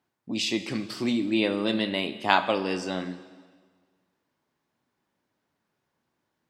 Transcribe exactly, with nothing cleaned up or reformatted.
We should completely eliminate capitalism.